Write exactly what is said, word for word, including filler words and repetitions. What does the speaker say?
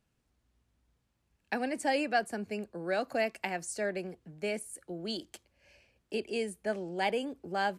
I want to tell you about something real quick I have starting this week. It is the Letting Love